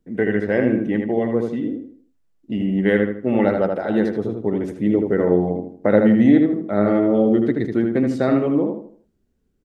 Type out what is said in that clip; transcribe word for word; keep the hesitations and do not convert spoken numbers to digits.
regresar en el tiempo o algo así y ver como las batallas, cosas por el estilo, pero para vivir, ah, ahorita que estoy pensándolo,